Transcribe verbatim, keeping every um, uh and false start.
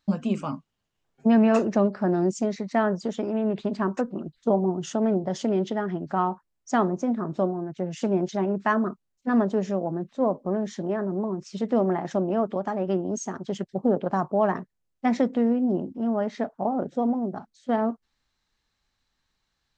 的地方。你有没有一种可能性是这样子，就是因为你平常不怎么做梦，说明你的睡眠质量很高。像我们经常做梦呢，就是睡眠质量一般嘛。那么就是我们做不论什么样的梦，其实对我们来说没有多大的一个影响，就是不会有多大波澜。但是对于你，因为是偶尔做梦的，虽然